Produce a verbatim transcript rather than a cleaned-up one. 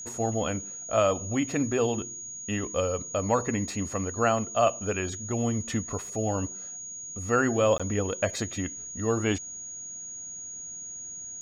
formal, and uh, we can build you a, a marketing team from the ground up that is going to perform very well and be able to execute your vision.